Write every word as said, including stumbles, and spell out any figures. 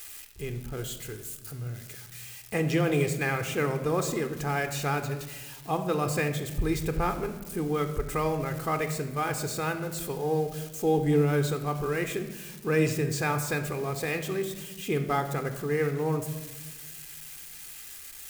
in Post-Truth America. And joining us now is Cheryl Dorsey, a retired sergeant of the Los Angeles Police Department, who worked patrol, narcotics and vice assignments for all four bureaus of operation. Raised in South Central Los Angeles, she embarked on a career in law enforcement